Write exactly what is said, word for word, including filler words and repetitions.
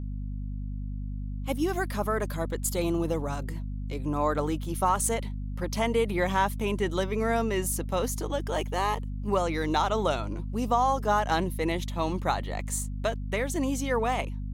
Have you ever covered a carpet stain with a rug, ignored a leaky faucet, pretended your half-painted living room is supposed to look like that? Well, you're not alone. We've all got unfinished home projects, but there's an easier way.